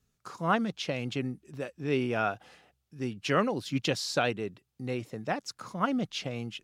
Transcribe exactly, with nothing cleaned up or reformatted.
climate change and the the, uh, the journals you just cited, Nathan, that's climate change